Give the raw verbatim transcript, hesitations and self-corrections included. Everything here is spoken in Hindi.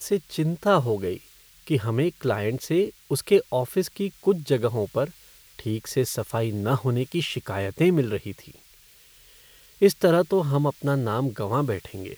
से चिंता हो गई कि हमें क्लाइंट से उसके ऑफ़िस की कुछ जगहों पर ठीक से सफाई न होने की शिकायतें मिल रही थीं। इस तरह तो हम अपना नाम गँवा बैठेंगे।